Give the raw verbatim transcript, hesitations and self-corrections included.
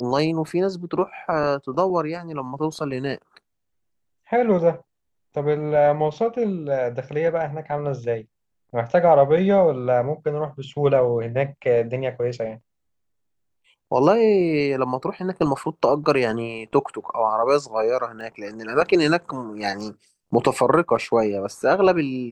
اونلاين، وفي ناس بتروح آه، تدور يعني لما توصل هناك. حلو ده. طب المواصلات الداخلية بقى هناك عاملة ازاي؟ محتاج عربية ولا ممكن نروح بسهولة وهناك الدنيا كويسة يعني؟ والله لما تروح هناك المفروض تأجر يعني توك توك او عربية صغيرة هناك، لان الاماكن هناك م- يعني متفرقة شوية، بس اغلب